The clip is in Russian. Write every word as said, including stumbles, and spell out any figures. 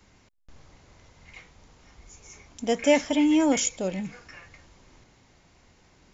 да ты охренела что ли